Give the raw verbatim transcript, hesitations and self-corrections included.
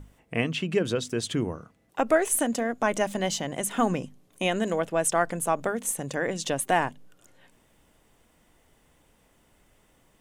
And she gives us this tour. A birth center, by definition, is homey, and the Northwest Arkansas Birth Center is just that.